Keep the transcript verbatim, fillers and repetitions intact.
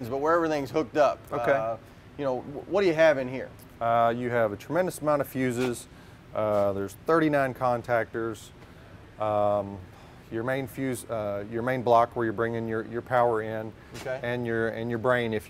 but where everything's hooked up. Okay. Uh, you know, what do you have in here? Uh, you have a tremendous amount of fuses. Uh, there's thirty-nine contactors. Um, your main fuse, uh, your main block where you're bringing your, your power in, okay. and your and your brain, if you